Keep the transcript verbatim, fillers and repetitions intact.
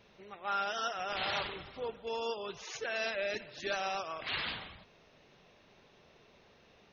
نعم ثبوت سجار